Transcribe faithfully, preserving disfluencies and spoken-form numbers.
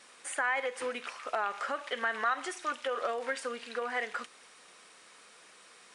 Side, it's already uh, cooked, and my mom just flipped it over so we can go ahead and cook